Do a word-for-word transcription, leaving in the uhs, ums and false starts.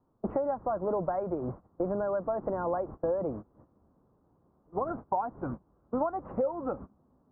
They treat us like little babies, even though we're both in our late thirties. We want to fight them. We want to kill them.